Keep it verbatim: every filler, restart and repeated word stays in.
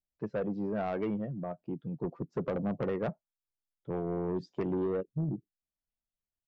इतनी सारी चीजें आ गई हैं, बाकी तुमको खुद से पढ़ना पड़ेगा। तो इसके लिए